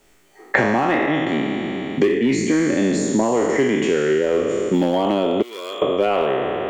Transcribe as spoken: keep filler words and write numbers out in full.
Kamaiki, the eastern and smaller tributary of Moanalua Valley.